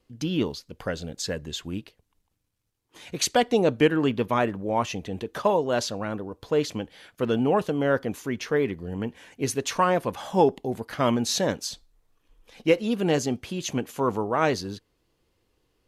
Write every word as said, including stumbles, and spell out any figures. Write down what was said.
deals, the president said this week. Expecting a bitterly divided Washington to coalesce around a replacement for the North American Free Trade Agreement is the triumph of hope over common sense. Yet even as impeachment fervor rises,